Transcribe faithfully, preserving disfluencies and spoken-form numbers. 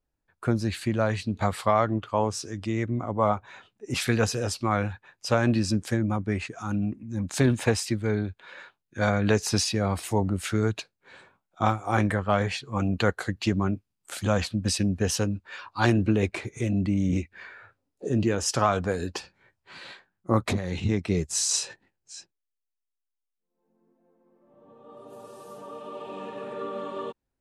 können sich vielleicht ein paar Fragen draus ergeben, aber ich will das erstmal zeigen. Diesen Film habe ich an einem Filmfestival äh, letztes Jahr vorgeführt, äh, eingereicht, und da kriegt jemand vielleicht ein bisschen besseren Einblick in die in die Astralwelt. Okay, hier geht's.